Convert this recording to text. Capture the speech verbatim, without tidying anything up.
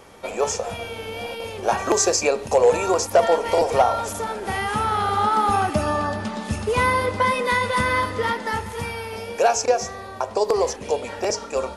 maravillosa. Las luces y el colorido está por todos lados. Gracias a todos los comités que organizan